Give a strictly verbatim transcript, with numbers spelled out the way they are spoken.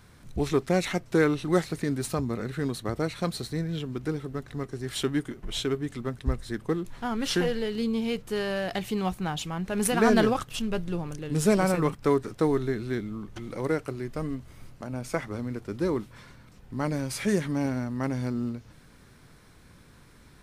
وصلوا ثلاثة عشر حتى ال واحد وثلاثين ديسمبر ألفين وسبعطاش خمس سنين ينجم نبدلها في البنك المركزي في الشبابيك الشبابيك البنك المركزي الكل. اه مش لنهايه ألفين واثناش معناتها مازال عندنا الوقت باش نبدلوهم. مازال عندنا الوقت تو تو الاوراق اللي تم معناها سحبها من التداول معناها صحيح ما معناها